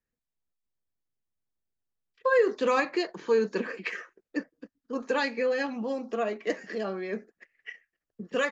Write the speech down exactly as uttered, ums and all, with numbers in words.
Foi o Troika, foi o Troika. O Troika, ele é um bom Troika, realmente. O Troika